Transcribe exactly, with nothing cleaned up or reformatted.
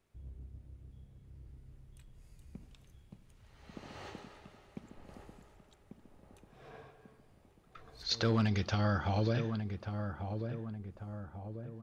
Still in a guitar hallway. Still in a guitar hallway. Still in a guitar hallway.